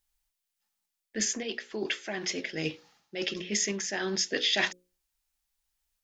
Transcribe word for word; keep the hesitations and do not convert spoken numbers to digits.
The snake fought frantically, making hissing sounds that shattered